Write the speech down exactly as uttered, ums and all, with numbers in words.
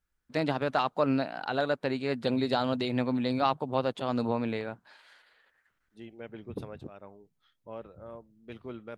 हैं जहाँ पे तो आपको अलग अलग तरीके के जंगली जानवर देखने को मिलेंगे, आपको बहुत अच्छा अनुभव मिलेगा। जी मैं बिल्कुल समझ पा रहा हूँ। और अ, बिल्कुल मैं